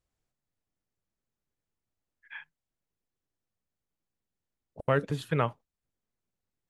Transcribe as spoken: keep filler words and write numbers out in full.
Quartas de final.